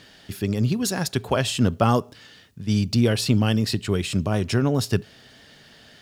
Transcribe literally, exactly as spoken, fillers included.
And he was asked a question about the D R C mining situation by a journalist at